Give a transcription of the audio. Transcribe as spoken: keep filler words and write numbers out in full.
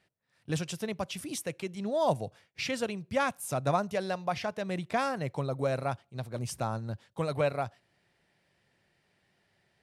Le associazioni pacifiste che di nuovo scesero in piazza davanti alle ambasciate americane con la guerra in Afghanistan, con la guerra